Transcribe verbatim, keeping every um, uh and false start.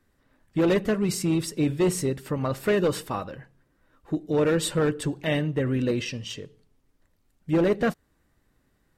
Violeta receives a visit from Alfredo's father, who orders her to end the relationship. Violeta